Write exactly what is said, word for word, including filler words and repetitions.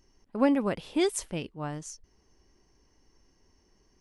I wonder what his fate was.